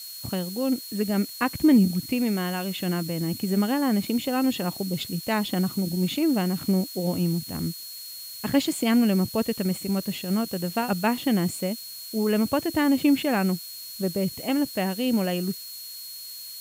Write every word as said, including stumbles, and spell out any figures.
הארגון, זה גם אקט מנהיגותי ממעלה ראשונה בעיניי, כי זה מראה לאנשים שלנו שאנחנו בשליטה, שאנחנו גמישים ואנחנו רואים אותם. אחרי שסיימנו למפות את המשימות השונות, הדבר הבא שנעשה הוא למפות את האנשים שלנו, ובהתאם לפערים או לאילוצים